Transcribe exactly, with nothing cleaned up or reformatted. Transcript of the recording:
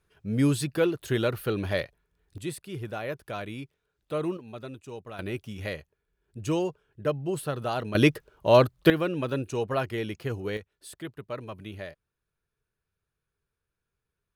Musical thriller film ہے جس کی ہدایت کاری ترون مدن چوپڑا نے کی ہے، جو ڈبو سردار ملک اور ترون مدن چوپڑا کے لکھے ہوئے اسکرپٹ پر مبنی ہے۔